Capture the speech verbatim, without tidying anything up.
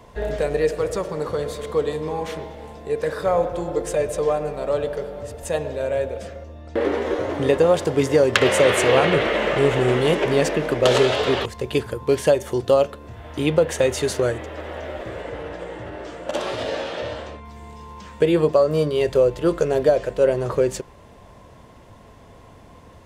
Это Андрей Скворцов, мы находимся в школе InMotion. И это How to Backside Savannah на роликах специально для райдеров. Для того, чтобы сделать Backside Savannah, нужно уметь несколько базовых трюков, таких как Backside Full Torque и Backside Shoe Slide. При выполнении этого трюка нога, которая находится